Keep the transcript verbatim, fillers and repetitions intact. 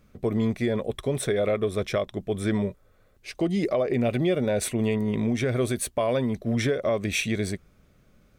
podmínky jen od konce jara do začátku podzimu. Škodí ale i nadměrné slunění, může hrozit spálení kůže a vyšší riziko.